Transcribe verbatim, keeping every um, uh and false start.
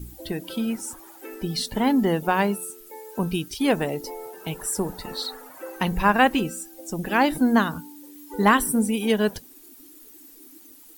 Türkis, die Strände weiß und die Tierwelt exotisch. Ein Paradies zum Greifen nah. Lassen Sie Ihre